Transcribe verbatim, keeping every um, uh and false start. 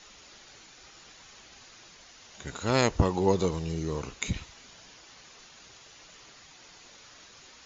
какая погода в нью йорке